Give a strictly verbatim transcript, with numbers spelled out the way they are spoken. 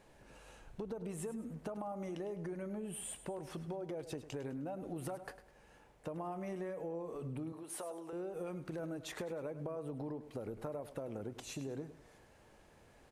Bu da bizim tamamıyla günümüz spor futbol gerçeklerinden uzak, tamamıyla o duygusallığı ön plana çıkararak bazı grupları, taraftarları, kişileri